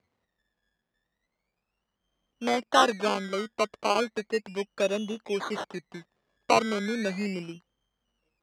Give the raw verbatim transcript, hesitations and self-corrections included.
ਮੈਂ ਘਰ ਜਾਣ ਲਈ ਤਤਕਾਲ ਟਿਕਟ ਬੁੱਕ ਕਰਨ ਦੀ ਕੋਸ਼ਿਸ਼ ਕੀਤੀ ਪਰ ਮੈਨੂੰ ਨਹੀਂ ਮਿਲੀ।